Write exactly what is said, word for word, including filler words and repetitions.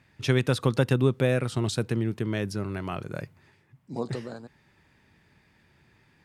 Ci avete ascoltati a due per, sono sette minuti e mezzo, non è male, dai. Molto bene.